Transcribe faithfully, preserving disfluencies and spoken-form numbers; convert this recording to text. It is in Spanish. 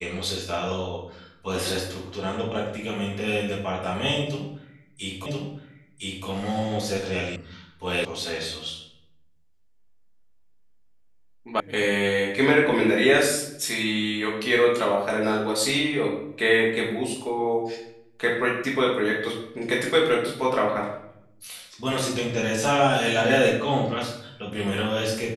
hemos estado pues reestructurando prácticamente el departamento y, cómo- y cómo se realizan pues procesos. Va- eh, ¿qué me recomendarías si yo quiero trabajar en algo así o qué, qué busco, qué pro- tipo de proyectos, en qué tipo de proyectos puedo trabajar? Bueno, si te interesa el área de compras, lo primero es que